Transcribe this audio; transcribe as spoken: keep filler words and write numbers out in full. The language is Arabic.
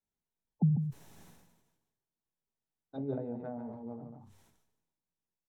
ايوه ايوه فاهم الموضوع ده.